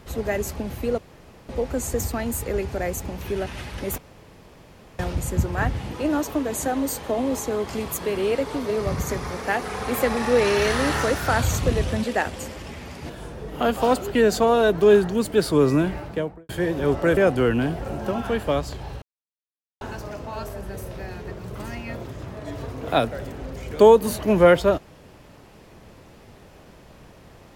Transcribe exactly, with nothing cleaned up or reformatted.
lugares com fila, poucas sessões eleitorais com fila nesse de Sesumar, e nós conversamos com o seu Euclides Pereira, que veio logo cedo votar, e segundo ele, foi fácil escolher candidato. Ah, é fácil porque é só dois, duas pessoas, né? Que é o, prefe... é o prefeitor, né? Então foi fácil. As propostas da, da campanha? Ah, todos conversam